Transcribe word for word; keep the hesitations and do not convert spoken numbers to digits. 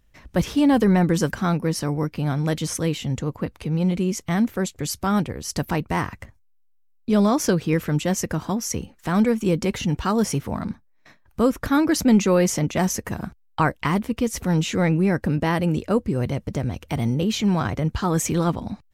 But he and other members of Congress are working on legislation to equip communities and first responders to fight back. You'll also hear from Jessica Halsey, founder of the Addiction Policy Forum. Both Congressman Joyce and Jessica are advocates for ensuring we are combating the opioid epidemic at a nationwide and policy level.